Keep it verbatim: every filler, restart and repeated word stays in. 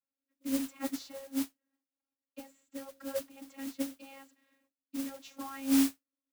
The intention is still good. The intention is, you know, trying